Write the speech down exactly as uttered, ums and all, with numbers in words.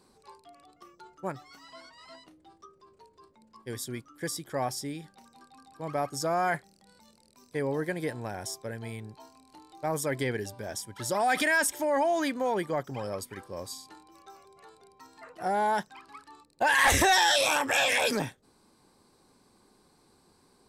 One. Okay, so we Chrissy Crossy. Come on, Balthazar. Okay, well, we're gonna get in last, but I mean, Balthazar gave it his best, which is all I can ask for! Holy moly, guacamole, that was pretty close. Uh...